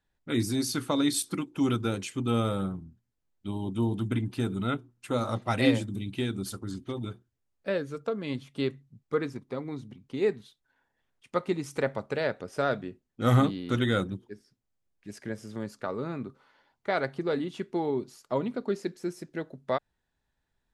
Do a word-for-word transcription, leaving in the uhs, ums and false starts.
É isso, aí você fala a estrutura da, tipo, da, do, do, do brinquedo, né? Tipo, a, a parede É, do brinquedo, essa coisa toda. é exatamente, porque, por exemplo, tem alguns brinquedos, tipo aqueles trepa-trepa, sabe? Aham, tô Que, ligado. es- que as crianças vão escalando. Cara, aquilo ali, tipo, a única coisa que você precisa se preocupar